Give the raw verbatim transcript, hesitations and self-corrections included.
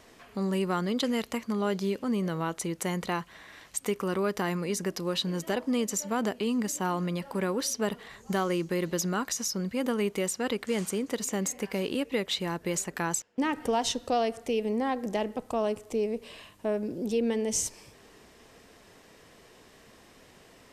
un Līvānu inženiertehnoloģiju un inovāciju centrā. Stikla rotājumu izgatavošanas darbnīcas vada Inga Salmiņa, kura uzsver, dalība ir bez maksas un piedalīties var ik viens interesents, tikai iepriekš jāpiesakās. Nāk klašu kolektīvi, nāk darba kolektīvi, ģimenes.